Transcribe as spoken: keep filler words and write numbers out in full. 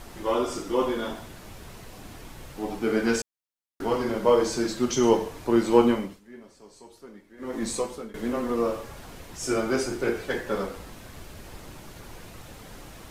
dvadeset godina, od devedesete godine, bavi se isključivo proizvodnjom vina sa sopstvenih vina i sopstvenih vinograda, sedamdeset pet hektara